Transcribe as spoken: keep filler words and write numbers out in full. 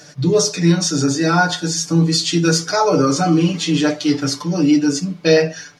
Duas crianças asiáticas estão vestidas calorosamente em jaquetas coloridas em pé